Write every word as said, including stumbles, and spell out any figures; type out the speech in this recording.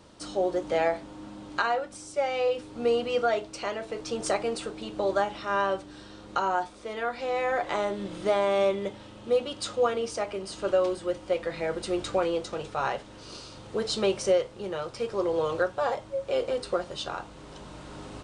hold it there. I would say maybe like ten or fifteen seconds for people that have uh, thinner hair, and then maybe twenty seconds for those with thicker hair, between twenty and twenty-five, which makes it, you know, take a little longer, but it, it's worth a shot.